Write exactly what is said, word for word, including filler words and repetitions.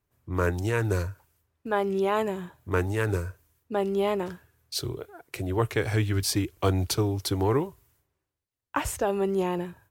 Mañana. Mañana. Mañana. Mañana. So, can you work out how you would say until tomorrow? Hasta mañana.